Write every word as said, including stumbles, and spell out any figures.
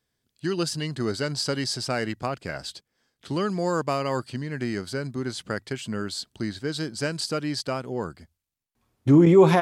You're listening to a Zen Studies Society podcast. To learn more about our community of Zen Buddhist practitioners, please visit zen studies dot org. Do you have